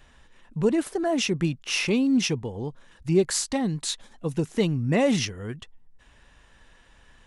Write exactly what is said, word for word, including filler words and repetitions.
But if the measure be changeable, the extent of the thing measured